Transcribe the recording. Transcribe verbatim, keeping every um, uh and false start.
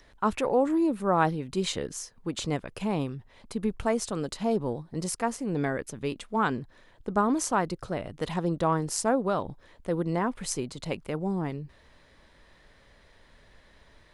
After ordering a variety of dishes, which never came, to be placed on the table and discussing the merits of each one, the Barmecide declared that having dined so well, they would now proceed to take their wine.